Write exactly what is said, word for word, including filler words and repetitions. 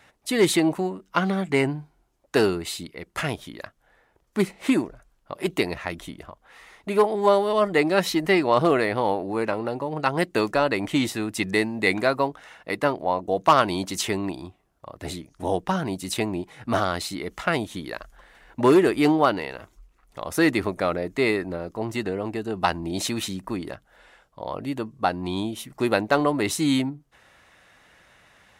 这个身躯安那练，就是会歹去啦，必朽啦，一定会害去吼。你讲我我我练甲身体偌好咧吼，有的人人讲人迄道家练气术，一练练甲讲会当活五百年、一千年哦，但是五百年、一千年嘛是会歹去啦，无迄个永远的啦。哦，所以伫佛教内底，若讲即个拢叫做万年修尸鬼啦。哦，你都万年规万当拢袂死。